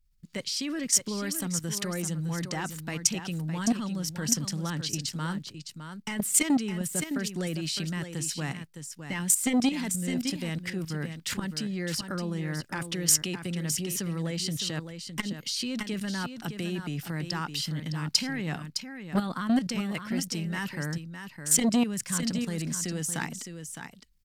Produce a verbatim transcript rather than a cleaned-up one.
that she would explore she would some explore of the stories in more depth by taking one taking homeless person to lunch each month. each month. And Cindy and was the Cindy first lady she met lady this way. This way. Now, Cindy now, had moved Cindy to Vancouver, Vancouver twenty years twenty earlier years after escaping after an abusive escaping relationship, relationship, and she had given up a baby for adoption in Ontario. Ontario. Well, on the day well, that Christy met her, Cindy was contemplating suicide.